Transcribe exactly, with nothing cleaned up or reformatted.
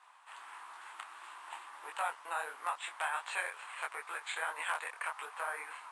We don't know much about it, so we've literally only had it a couple of days.